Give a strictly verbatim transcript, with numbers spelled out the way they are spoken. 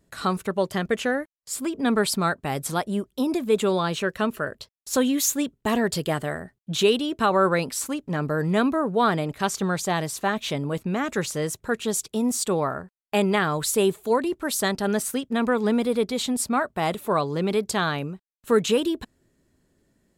Comfortable temperature? Sleep Number Smart Beds let you individualize your comfort, so you sleep better together. J D Power ranks Sleep Number number one in customer satisfaction with mattresses purchased in-store. And now, save forty percent on the Sleep Number Limited Edition Smart Bed for a limited time. For J D